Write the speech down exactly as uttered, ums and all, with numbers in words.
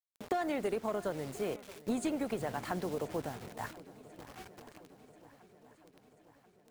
어떠한 일들이 벌어졌는지 이진규 기자가 단독으로 보도합니다.